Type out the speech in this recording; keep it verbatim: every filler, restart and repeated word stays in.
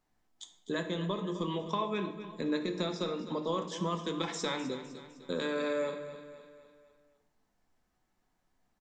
لكن برضو في المقابل انك انت مثلا ما طورتش مهارة البحث عندك. آه،